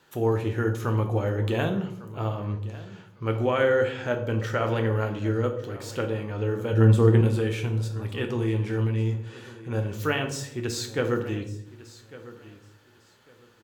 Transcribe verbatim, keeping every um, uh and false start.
For he heard from Maguire again. Um, Maguire had been traveling around Europe, like studying other veterans organizations in like Italy and Germany. And then in France, he discovered the